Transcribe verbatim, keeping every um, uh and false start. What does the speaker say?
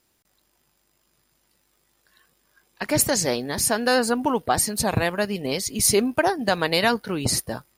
Aquestes eines s'han de desenvolupar sense rebre diners i sempre de manera altruista.